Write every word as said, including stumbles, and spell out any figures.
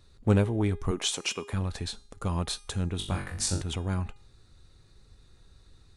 Whenever we approached such localities, the guards turned us back and sent us around.